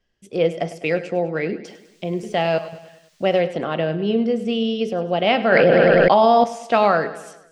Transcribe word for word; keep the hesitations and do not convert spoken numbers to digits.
is a spiritual root. And so whether it's an autoimmune disease or whatever, it all starts